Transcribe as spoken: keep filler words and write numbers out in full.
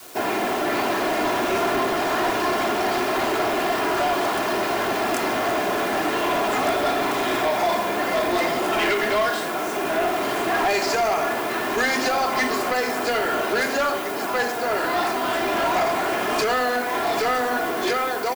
Turn, turn, turn, turn. Don't